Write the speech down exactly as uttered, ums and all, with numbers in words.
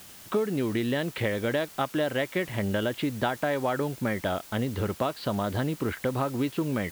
कड निवडिल्ल्यान खेळगड्याक आपल्या रॅकेट हँडलाची दाटाय वाडोवंक मेळटा आनी धरपाक समाधानी पृश्ठभाग वेंचूंक मेळटा.